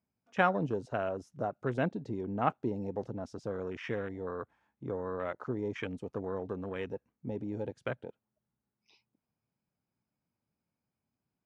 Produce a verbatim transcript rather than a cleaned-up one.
challenges has that presented to you, not being able to necessarily share your your uh, creations with the world in the way that maybe you had expected?